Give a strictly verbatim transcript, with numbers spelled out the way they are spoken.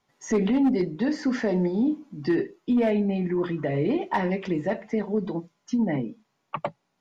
C'est l'une des deux sous-familles de Hyaeneluridae avec les Apterodontinae.